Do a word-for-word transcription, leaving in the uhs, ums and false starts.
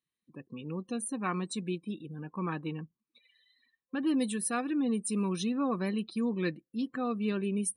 minuta sa vama će biti Ivana Komadina. Mada je među savremenicima uživao veliki ugled i kao violinista